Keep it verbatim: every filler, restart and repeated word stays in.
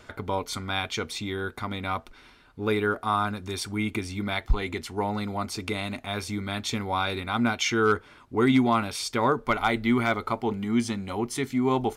Talk about some matchups here coming up later on this week as U M A C play gets rolling once again, as you mentioned, Wyatt. And I'm not sure where you want to start, but I do have a couple news and notes, if you will, before